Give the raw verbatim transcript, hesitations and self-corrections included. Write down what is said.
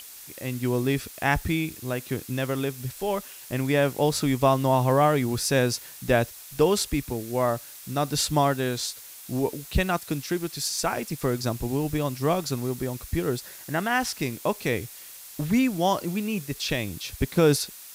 and you will live happy like you never lived before. And we have also Yuval Noah Harari, who says that those people who are not the smartest, who cannot contribute to society, for example, will be on drugs and will be on computers. And I'm asking, okay, we want, we need the change, because